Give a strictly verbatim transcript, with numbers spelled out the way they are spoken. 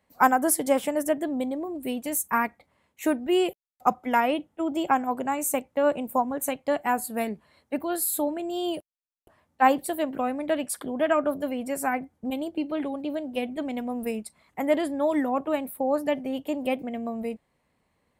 Another suggestion is that the Minimum Wages Act should be applied to the unorganized sector, informal sector as well, because so many types of employment are excluded out of the Wages Act. Many people don't even get the minimum wage, and there is no law to enforce that they can get minimum wage.